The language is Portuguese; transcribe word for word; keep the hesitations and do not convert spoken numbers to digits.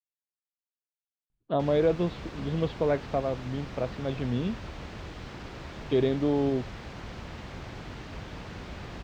A maioria dos, dos meus colegas estava vindo pra cima de mim, querendo